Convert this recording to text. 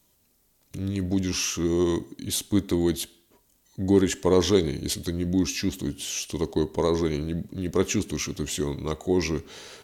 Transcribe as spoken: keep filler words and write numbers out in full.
не будешь испытывать горечь поражения, если ты не будешь чувствовать, что такое поражение, не, не прочувствуешь это все на коже,